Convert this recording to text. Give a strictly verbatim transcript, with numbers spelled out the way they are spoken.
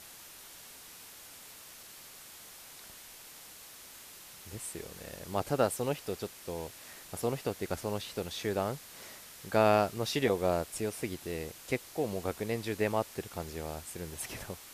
ですよね。まあただその人ちょっと、まあその人っていうかその人の集団がの資料が強すぎて結構もう学年中出回ってる感じはするんですけど